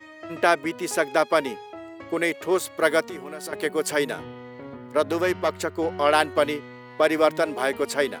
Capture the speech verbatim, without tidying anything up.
घण्टा बितिसक्दा पनि कुनै ठोस प्रगति हुन सकेको छैन र दुवै पक्षको अडान पनि परिवर्तन भएको छैन।